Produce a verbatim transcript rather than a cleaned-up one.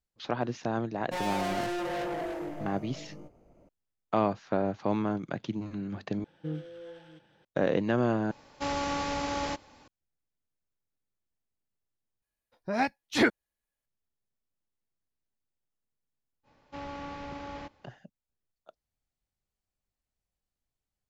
بصراحة لسه عامل عقد مع مع بيس. اه ف- فهم اكيد مهتمين. آه انما